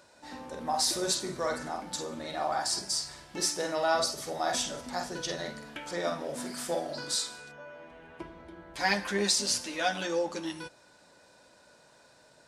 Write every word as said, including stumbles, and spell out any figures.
that must first be broken up into amino acids. This then allows the formation of pathogenic pleomorphic forms. Pancreas is the only organ in